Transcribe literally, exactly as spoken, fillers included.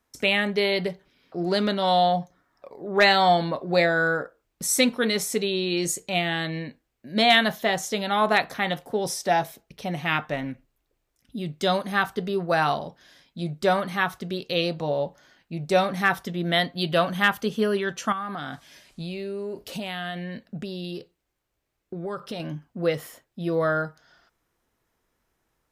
expanded liminal realm where synchronicities and manifesting and all that kind of cool stuff can happen. You don't have to be well. You don't have to be able. You don't have to be meant. You don't have to heal your trauma. You can be working with your